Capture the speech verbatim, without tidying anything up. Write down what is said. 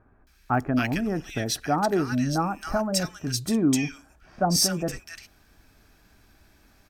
I can only, I can only expect, expect God, God is not telling us to do something, something that